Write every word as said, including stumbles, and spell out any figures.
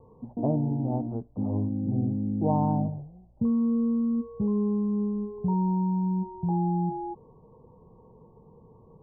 and he never told me why.